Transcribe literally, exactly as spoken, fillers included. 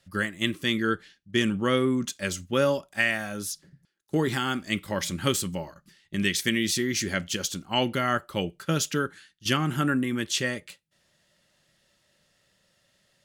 Grant Enfinger, Ben Rhodes, as well as Corey Haim and Carson Hocevar. In the Xfinity Series, you have Justin Allgaier, Cole Custer, John Hunter Nemechek,